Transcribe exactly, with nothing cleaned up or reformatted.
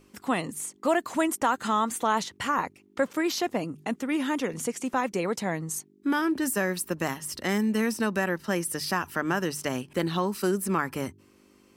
Quince. Go to quince.com slash pack for free shipping and three sixty-five day returns. Mom deserves the best, and there's no better place to shop for Mother's Day than Whole Foods Market.